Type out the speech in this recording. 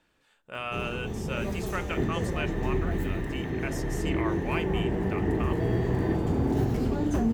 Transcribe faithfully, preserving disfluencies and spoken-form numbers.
Uh, it's uh, dscribe.com slash wandering, uh, D S C R Y B dot com.